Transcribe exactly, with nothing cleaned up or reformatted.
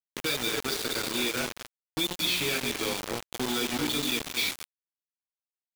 riprendere questa carriera quindici anni dopo con l'aiuto di amici.